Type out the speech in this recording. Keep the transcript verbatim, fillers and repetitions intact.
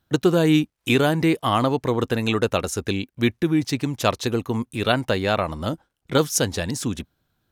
അടുത്തതായി, ഇറാന്റെ ആണവപ്രവർത്തനങ്ങളുടെ തടസ്സത്തിൽ വിട്ടുവീഴ്ചയ്ക്കും ചർച്ചകൾക്കും ഇറാൻ തയ്യാറാണെന്ന് റഫ്സഞ്ചാനി സൂചിപ്പിച്ചു.